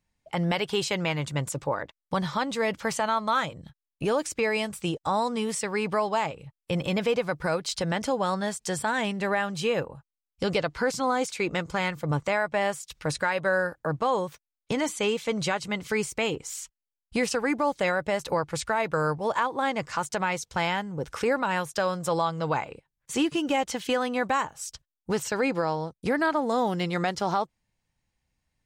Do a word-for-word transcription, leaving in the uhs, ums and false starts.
and medication management support. one hundred percent online. You'll experience the all-new Cerebral Way, an innovative approach to mental wellness designed around you. You'll get a personalized treatment plan from a therapist, prescriber, or both in a safe and judgment-free space. Your Cerebral therapist or prescriber will outline a customized plan with clear milestones along the way, so you can get to feeling your best. With Cerebral, you're not alone in your mental health